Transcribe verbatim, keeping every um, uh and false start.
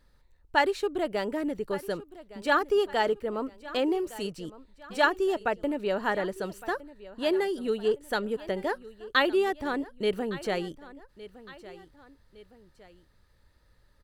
పరిశుభ్ర గంగానది కోసం జాతీయ కార్యక్రమం ఎన్ఎంసీజీ, జాతీయ పట్టణ వ్యవహారాల సంస్థ ఎన్ఐయూఏ సంయుక్తంగా ఐడియాథాన్ నిర్వహించాయి.